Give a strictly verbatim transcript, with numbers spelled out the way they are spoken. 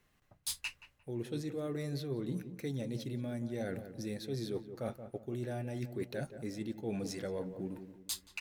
Olusozi lwa Lwenzori, Kenya ne Kilimanjaro z'ensozi zokka okuliraana Equator eziriko omuzira waggulu.